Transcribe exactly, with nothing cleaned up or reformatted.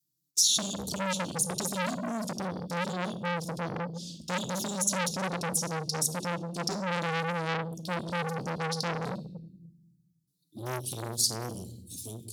shape countries because they didn't move the ball, they didn't move the ball. They hit the first team to go against Juventus, but they, they didn't really go play what they were doing. Yeah, absolutely. I think